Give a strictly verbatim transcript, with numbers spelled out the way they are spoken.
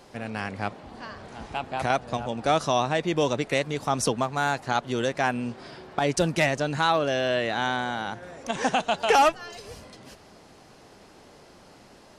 นานๆครับครับครับของผมก็ขอให้พี่โบกับพี่เกรซมีความสุขมากๆครับอยู่ด้วยกันไปจนแก่จนเฒ่าเลยอ่าครับ